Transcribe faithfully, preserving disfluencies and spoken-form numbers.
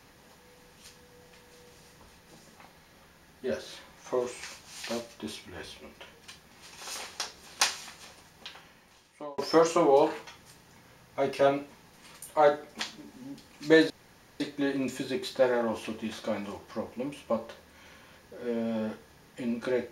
Yes, first step displacement. So first of all, I can, I basically in physics there are also these kind of problems, but uh, in grade